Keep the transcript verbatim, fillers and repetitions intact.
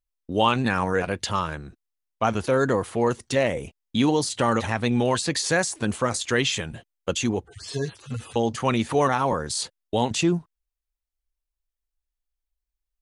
one hour at a time. By the third or fourth day, you will start having more success than frustration, but you will persist for the full twenty-four hours, won't you?